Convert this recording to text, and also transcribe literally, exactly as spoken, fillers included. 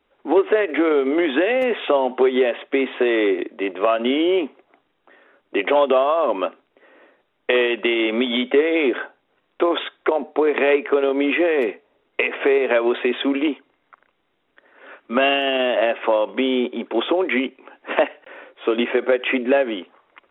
Vocês musées sont pour y espécer des douaniers, des gendarmes et des militaires, tout ce qu'on pourrait économiser et faire à vos souliers. Mais un Fabi, il peut songer. Ça lui fait pas de chier de la vie.